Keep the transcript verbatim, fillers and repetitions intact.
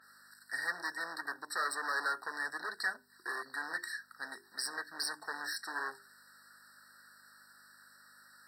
Hem dediğim gibi bu tarz olaylar konu edilirken e, günlük hani bizim hepimizin konuştuğu